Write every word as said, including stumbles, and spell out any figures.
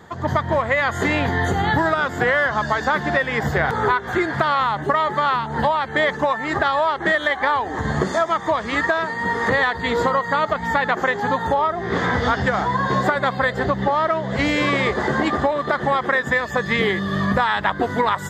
Pra correr assim, por lazer, rapaz, olha que delícia. A quinta prova O A B, corrida O A B legal. É uma corrida, é aqui em Sorocaba, que sai da frente do fórum. Aqui, ó, sai da frente do fórum e, e conta com a presença de, da, da população.